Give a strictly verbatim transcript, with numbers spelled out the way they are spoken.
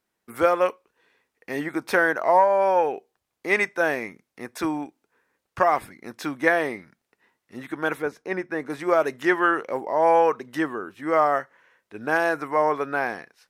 develop, and you can turn all anything into profit, into gain. And you can manifest anything because you are the giver of all the givers. You are the nines of all the nines.